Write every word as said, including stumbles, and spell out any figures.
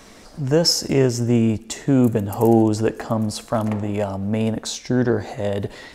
This is the tube and hose that comes from the uh, main extruder head.